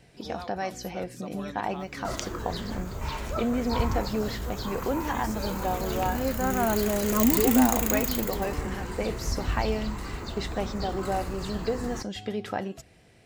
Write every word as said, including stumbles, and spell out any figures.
ich auch dabei zu helfen, in ihre eigene Kraft zu kommen. Und in diesem Interview sprechen wir unter anderem darüber, wie Yoga auch Rachel geholfen hat, selbst zu heilen. Wir sprechen darüber, wie sie Business und Spiritualität